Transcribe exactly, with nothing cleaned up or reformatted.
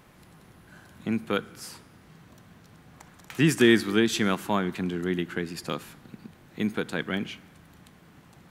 Input. These days, with H T M L five, you can do really crazy stuff. Input type range.